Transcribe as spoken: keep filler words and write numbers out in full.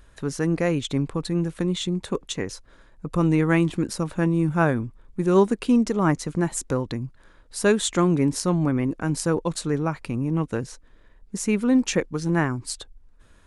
was engaged in putting the finishing touches upon the arrangements of her new home, with all the keen delight of nest-building, so strong in some women and so utterly lacking in others. Miss Evelyn Tripp was announced.